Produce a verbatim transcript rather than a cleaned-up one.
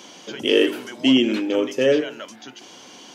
They've been in a hotel